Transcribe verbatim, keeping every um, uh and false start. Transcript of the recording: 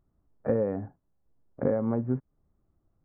É, é, mas